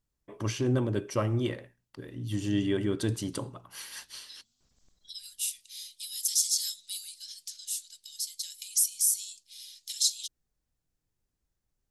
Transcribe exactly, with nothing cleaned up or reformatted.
不是那么的专业，对，就是有有这几种吧。